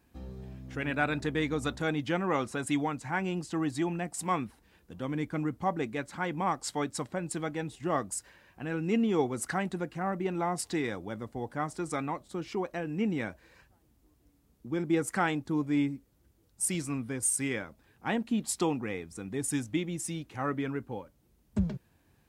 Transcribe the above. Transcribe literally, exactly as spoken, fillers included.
Trinidad and Tobago's Attorney General says he wants hangings to resume next month. The Dominican Republic gets high marks for its offensive against drugs. And El Niño was kind to the Caribbean last year. Weather forecasters are not so sure El Niño will be as kind to the season this year. I am Keith Stonegraves, and this is B B C Caribbean Report.